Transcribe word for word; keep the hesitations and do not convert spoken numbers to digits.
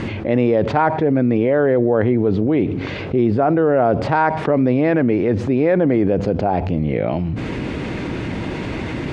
and he attacked him in the area where he was weak. He's under attack from the enemy. It's the enemy that's attacking you.